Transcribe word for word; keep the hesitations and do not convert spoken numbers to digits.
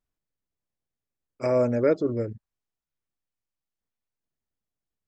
اه، نبات والبلد.